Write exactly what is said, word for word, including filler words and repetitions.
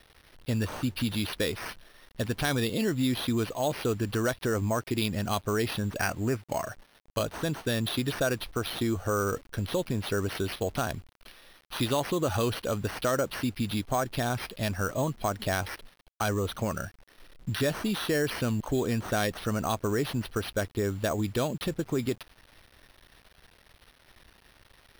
in the C P G space. At the time of the interview, she was also the Director of Marketing and Operations at LiveBar, but since then, she decided to pursue her consulting services full-time. She's also the host of the Startup C P G podcast and her own podcast, iRose Corner. Jessie shares some cool insights from an operations perspective that we don't typically get.